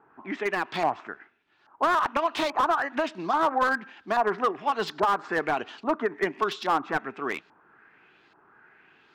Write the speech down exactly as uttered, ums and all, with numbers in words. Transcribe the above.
You say, now, Pastor. Well, don't take, I don't, listen, my word matters little. What does God say about it? Look in, in First John chapter three.